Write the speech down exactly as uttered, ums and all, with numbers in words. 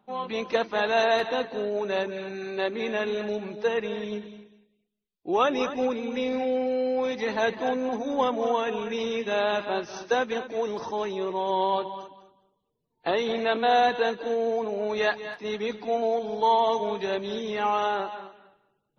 بك فلا تكونن من الممترين ولكل وجهة هو موليها فاستبقوا الخيرات أينما تكونوا يأت بكم الله جميعا